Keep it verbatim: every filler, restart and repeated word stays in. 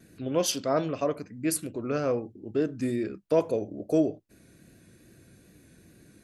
منشط عام لحركة الجسم كلها، وبيدي طاقة وقوة.